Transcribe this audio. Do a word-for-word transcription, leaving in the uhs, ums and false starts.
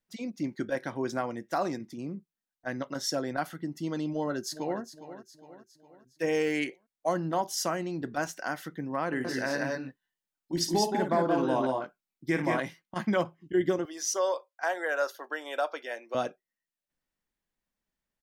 team, Team Quebecajo is now an Italian team and not necessarily an African team anymore at its core. They are not signing the best African riders, and, and we've spoken about it a lot. Girmay, I know you're going to be so angry at us for bringing it up again, but